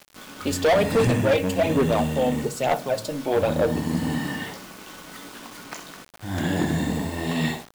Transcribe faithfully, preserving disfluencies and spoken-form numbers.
Historically, the Great Kei River formed the southwestern border of the